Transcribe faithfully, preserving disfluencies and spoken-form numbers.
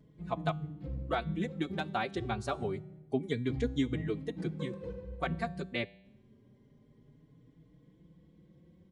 học tập. Đoạn clip được đăng tải trên mạng xã hội cũng nhận được rất nhiều bình luận tích cực như khoảnh khắc thật đẹp,